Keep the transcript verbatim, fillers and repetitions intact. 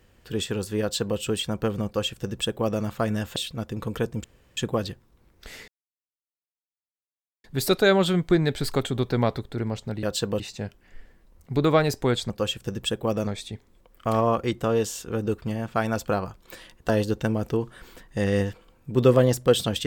który się rozwija, trzeba czuć, na pewno to się wtedy przekłada na fajny efekt na tym konkretnym przykładzie. Wiesz co, to ja może bym płynnie przeskoczył do tematu, który masz na liście. Trzeba... Budowanie społeczne. To się wtedy przekłada na... O, i to jest według mnie fajna sprawa. Dajesz do tematu. Yy, budowanie społeczności.